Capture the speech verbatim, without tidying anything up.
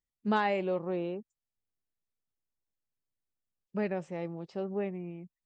Maelo Ruiz. Bueno, sí, hay muchos buenos.